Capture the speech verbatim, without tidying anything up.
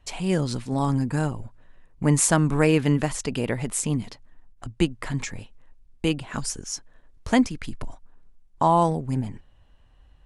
Tales of long ago, when some brave investigator had seen it. A big country, big houses, plenty people, all women.